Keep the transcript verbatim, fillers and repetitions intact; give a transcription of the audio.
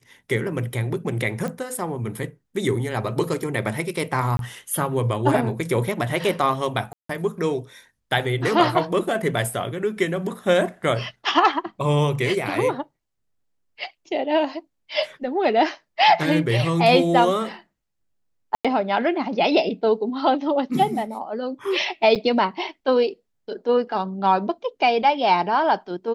Kiểu là mình càng bước mình càng thích á, xong rồi mình phải, ví dụ như là bà bước ở chỗ này bà thấy cái cây to, xong rồi bà qua một cái chỗ khác bà thấy cây to hơn bà cũng phải bước đu, tại vì nếu bà không bước á, thì bà sợ cái đứa kia nó bước hết rồi. Ồ kiểu Đúng vậy. rồi. Trời đất ơi, đúng rồi đó. Ê bị hơn Ê thua xong, á. ê, hồi nhỏ đứa nào giả vậy tôi cũng hơn thua chết bà nội luôn. Ê chứ mà tôi tụi tôi còn ngồi bứt cái cây đá gà đó là tụi tôi